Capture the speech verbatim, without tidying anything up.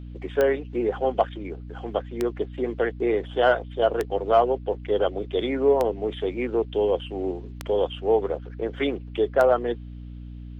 dieciséis y dejó un vacío, dejó un vacío que siempre eh, se, ha, se ha recordado porque era muy querido, muy seguido, toda su, toda su obra. En fin, que cada mes